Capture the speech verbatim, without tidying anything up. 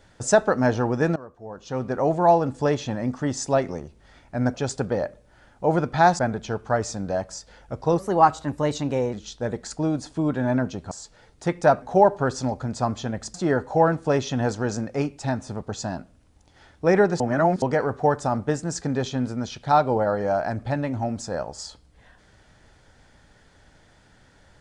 A separate measure within the report showed that overall inflation increased slightly, and that just a bit. Over the past expenditure price index, a closely watched inflation gauge that excludes food and energy costs, ticked up core personal consumption. Next year, core inflation has risen eight tenths of a percent. Later this week, we'll get reports on business conditions in the Chicago area and pending home sales.